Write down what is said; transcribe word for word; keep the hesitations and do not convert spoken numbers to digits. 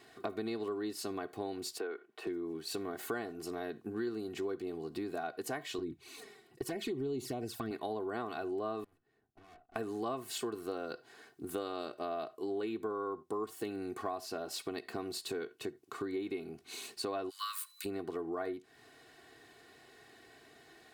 I've been able to read some of my poems to, to some of my friends, and I really enjoy being able to do that. It's actually, it's actually really satisfying all around. I love, I love sort of the, the uh, labor birthing process when it comes to, to creating. So I love being able to write.